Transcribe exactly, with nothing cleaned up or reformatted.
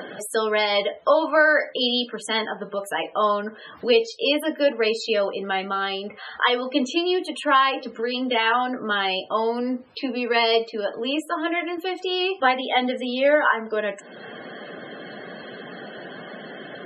I still read over eighty percent of the books I own, which is a good ratio in my mind. I will continue to try to bring down my own to be read to at least one hundred fifty. By the end of the year, I'm going to